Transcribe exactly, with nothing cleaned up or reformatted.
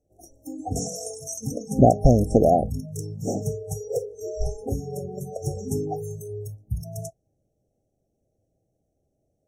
Not paying for that.